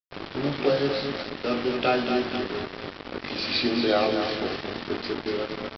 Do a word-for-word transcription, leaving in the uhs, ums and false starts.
Tú puedes dar detalles, adquisición de autos, etcétera.